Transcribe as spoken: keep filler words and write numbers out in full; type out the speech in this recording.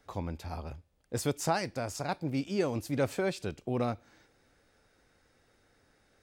Kommentare. Es wird Zeit, dass Ratten wie ihr uns wieder fürchtet. Oder